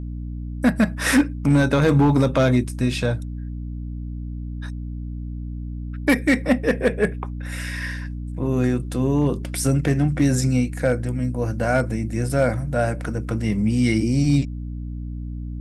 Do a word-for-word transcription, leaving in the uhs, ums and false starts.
Até o reboco da parede deixar. Pô, eu tô, tô precisando perder um pezinho aí, cara. Deu uma engordada aí desde a da época da pandemia aí.